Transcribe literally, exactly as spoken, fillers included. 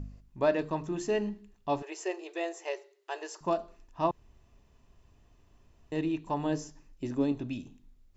but the confusion of recent events has underscored how commerce is going to be.